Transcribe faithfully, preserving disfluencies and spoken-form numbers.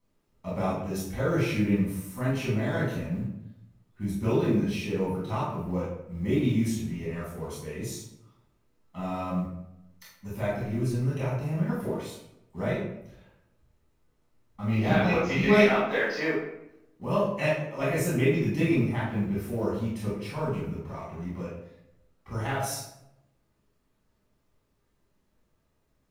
about this parachuting French American who's building this shit over top of what maybe used to be an Air Force base. Um, the fact that he was in the goddamn Air Force, right? I mean, yeah, he, what's he, he doing might, up there too? Well, and like I said, maybe the digging happened before he took charge of the property, but perhaps